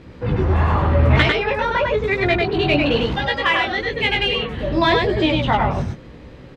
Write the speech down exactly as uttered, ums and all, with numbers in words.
I remember my sister's gonna make me crazy. So the title is gonna be Once Did Charles.